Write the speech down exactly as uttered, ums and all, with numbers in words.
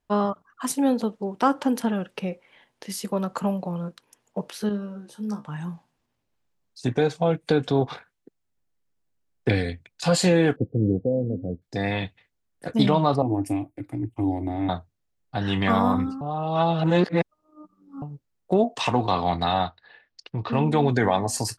아, 하시면서도 따뜻한 차를 이렇게 드시거나 그런 거는 없으셨나 봐요. 집에서 할 때도, 네. 사실 보통 요가원에 갈 때, 네. 일어나자마자 약간 그러거나, 아니면, 아, 샤워를 하고 바로 가거나, 좀 그런 경우들이 음, 많았어서